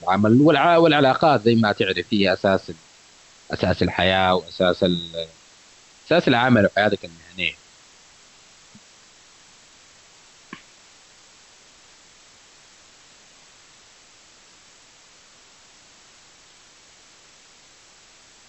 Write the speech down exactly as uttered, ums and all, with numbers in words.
العمل والعلاقات زي ما تعرف هي اساس اساس الحياه واساس ال... اساس العمل وحياتك المهنيه.